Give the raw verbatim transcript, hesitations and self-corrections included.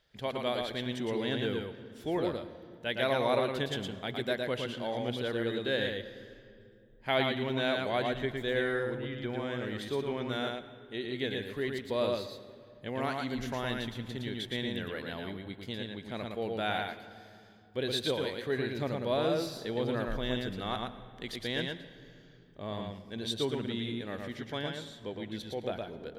We talked about expanding to Orlando, Florida. That got a lot of attention. I get that question almost every other day. How are you doing that? Why did you pick there? What are you doing? Are you still doing that? It, again, it creates buzz. And we're not even trying to continue expanding there right now. We, we, can't, we kind of pulled back. But it's still, it created a ton of buzz. It wasn't our plan to not expand. Um, and it's still going to be in our future plans, but we just pulled back a little bit.